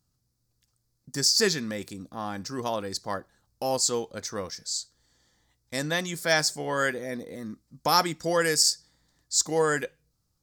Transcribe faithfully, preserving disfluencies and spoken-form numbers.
decision-making on Jrue Holiday's part, also atrocious. And then you fast forward, and, and Bobby Portis scored